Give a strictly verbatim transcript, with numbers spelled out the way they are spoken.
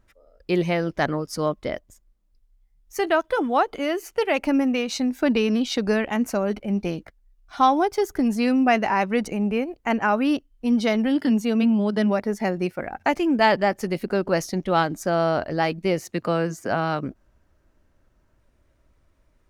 ill health and also of death. So, doctor, what is the recommendation for daily sugar and salt intake? How much is consumed by the average Indian, and are we in general consuming more than what is healthy for us? I think that that's a difficult question to answer like this, because um,